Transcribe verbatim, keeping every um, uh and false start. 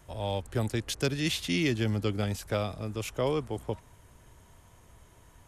O piąta czterdzieści jedziemy do Gdańska do szkoły, bo chłop